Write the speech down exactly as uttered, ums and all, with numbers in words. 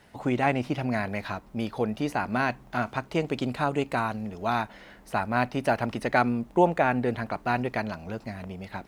คุยได้ในที่ทำงานไหมครับมีคนที่สามารถพักเที่ยงไปกินข้าวด้วยกันหรือว่าสามารถที่จะทำกิจกรรมร่วมกันเดินทางกลับบ้านด้วยกันหลังเลิกงานมีไหมครับ